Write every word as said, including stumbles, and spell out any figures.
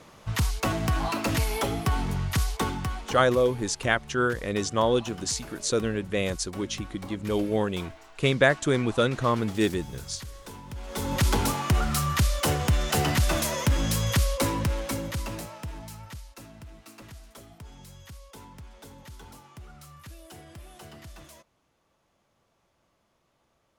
Shiloh, his capture, and his knowledge of the secret southern advance of which he could give no warning, came back to him with uncommon vividness.